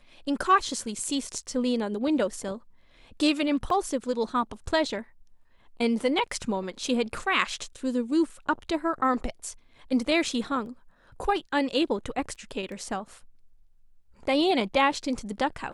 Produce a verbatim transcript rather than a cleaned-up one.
incautiously ceased to lean on the window-sill, gave an impulsive little hop of pleasure, and the next moment she had crashed through the roof up to her armpits, and there she hung, quite unable to extricate herself. Diana dashed into the duck-house.